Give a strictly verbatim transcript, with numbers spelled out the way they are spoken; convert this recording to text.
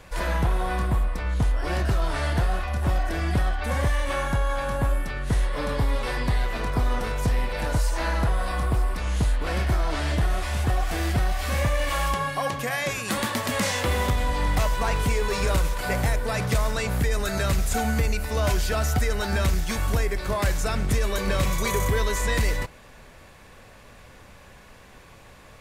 Too many flows, y'all stealing them. You play the cards, I'm dealing them. We the realest in it.